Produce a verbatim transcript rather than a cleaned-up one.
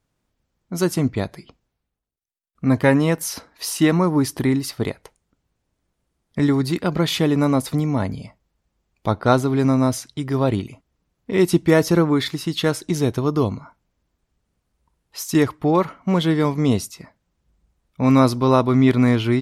Затем пятый. Наконец, все мы выстроились в ряд. Люди обращали на нас внимание, показывали на нас и говорили: «Эти пятеро вышли сейчас из этого дома». С тех пор мы живем вместе. У нас была бы мирная жизнь,